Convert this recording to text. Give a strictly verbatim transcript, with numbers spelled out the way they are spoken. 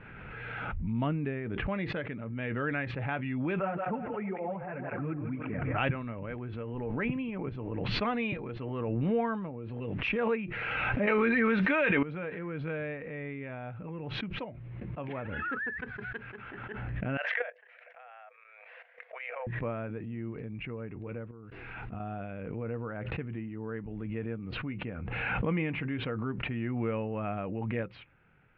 Monday, the twenty-second of May. Very nice to have you with us. Hopefully you all had a good weekend. I don't know. It was a little rainy. It was a little sunny. It was a little warm. It was a little chilly. It was it was good. It was a it was a a, a, a little soupçon of weather, and that's good. Hope uh, that you enjoyed whatever uh, whatever activity you were able to get in this weekend. Let me introduce our group to you. We'll uh, we'll get